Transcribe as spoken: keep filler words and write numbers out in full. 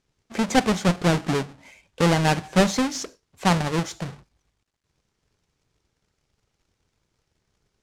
ficha por su actual club, el Anorthosis Famagusta.